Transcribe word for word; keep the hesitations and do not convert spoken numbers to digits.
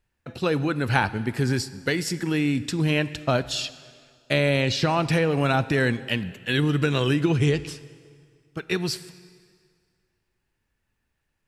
play wouldn't have happened because it's basically two-hand touch, and Sean Taylor went out there and, and, and it would have been a legal hit, but it was